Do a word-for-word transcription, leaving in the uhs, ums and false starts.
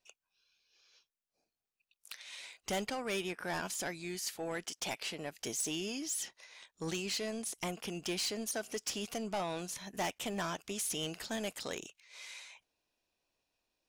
Dental radiographs are used for detection of disease, lesions, and conditions of the teeth and bones that cannot be seen clinically.